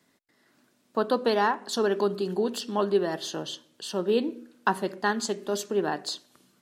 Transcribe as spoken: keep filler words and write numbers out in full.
Pot operar sobre continguts molt diversos, sovint afectant sectors privats.